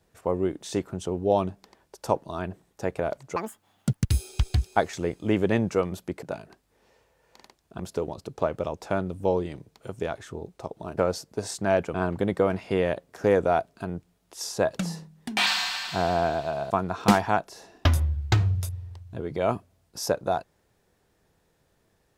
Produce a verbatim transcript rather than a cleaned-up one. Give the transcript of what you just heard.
for root sequencer one to top line, take it out of drums. Actually, leave it in drums, because down. Um, still wants to play, but I'll turn the volume of the actual top line. Goes the snare drum, and I'm going to go in here, clear that, and set. Uh, find the hi-hat. There we go. Set that.